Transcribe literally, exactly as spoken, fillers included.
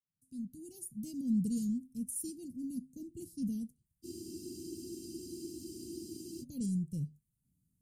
Las pinturas de Mondrian exhiben una complejidad aparente.